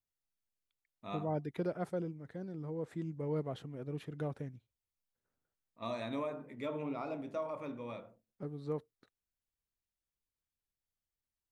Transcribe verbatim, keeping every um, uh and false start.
اه وبعد كده قفل المكان اللي هو فيه البوابة عشان ما يقدروش يرجعوا تاني. اه، يعني هو جابهم العالم بتاعه، قفل البوابه. آه، بالظبط.